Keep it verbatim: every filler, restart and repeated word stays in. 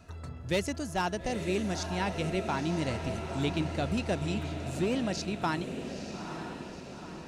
वैसे तो ज्यादातर व्हेल मछलियां गहरे पानी में रहती हैं, लेकिन कभी कभी व्हेल मछली पानी